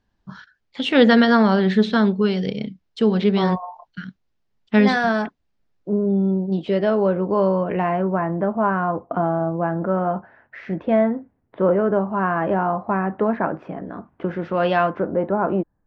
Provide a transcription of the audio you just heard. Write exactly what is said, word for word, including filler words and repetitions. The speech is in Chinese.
它确实在麦当劳里是算贵的耶，就我这边哦，啊，它是那嗯，你觉得我如果来玩的话，呃，玩个十天左右的话，要花多少钱呢？就是说要准备多少预？